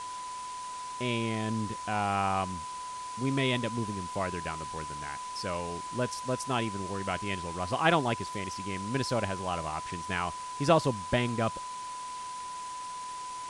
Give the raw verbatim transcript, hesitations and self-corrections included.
and um, we may end up moving him farther down the board than that. So let's let's not even worry about D'Angelo Russell. I don't like his fantasy game. Minnesota has a lot of options now. He's also banged up